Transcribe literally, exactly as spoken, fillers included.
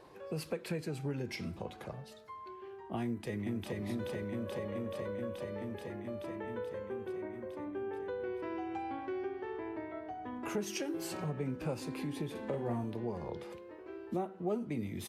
The Spectator's Religion Podcast. I'm Damien, Damien, Damien, Damien, Damien, Damien, Damien, Damien, Damien, Damien, Damien. Christians are being persecuted around the world. That won't be news